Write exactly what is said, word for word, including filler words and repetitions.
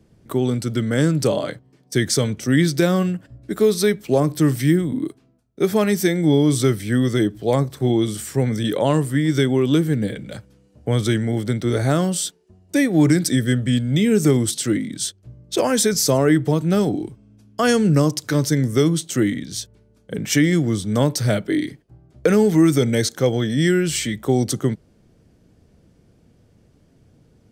Call into the Manti, take some trees down because they blocked their view. The funny thing was, the view they blocked was from the R V they were living in. Once they moved into the house, they wouldn't even be near those trees. So I said sorry, but no, I am not cutting those trees. And she was not happy. And over the next couple years, she called to complain.